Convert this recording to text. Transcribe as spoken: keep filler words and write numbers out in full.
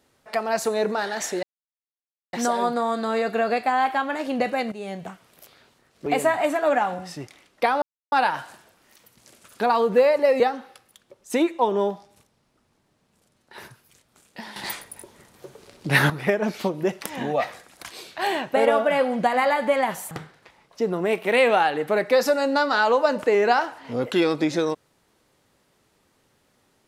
Las cámaras son hermanas. ¿Sí? No, no, no, yo creo que cada cámara es independiente. Esa, esa lo bravo. Sí. Cámara. Claudette le diría sí o no. Tengo que responder. Uah. Pero, Pero pregúntale a las de las... Che, no me cree, vale. Pero es que eso no es nada malo, Pantera. No, es que yo no estoy diciendo...